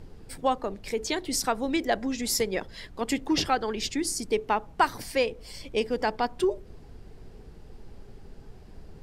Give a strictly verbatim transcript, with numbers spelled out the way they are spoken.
froid comme chrétien, tu seras vomi de la bouche du Seigneur. Quand tu te coucheras dans l'Ichthus, si tu n'es pas parfait et que tu n'as pas tout,